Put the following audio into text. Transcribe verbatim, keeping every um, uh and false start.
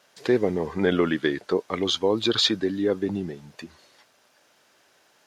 Stevano nell'Oliveto allo svolgersi degli avvenimenti.